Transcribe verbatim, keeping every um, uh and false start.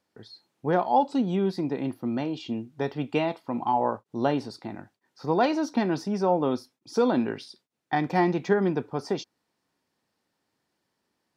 We are also using the information that we get from our laser scanner. So the laser scanner sees all those cylinders and can determine the position.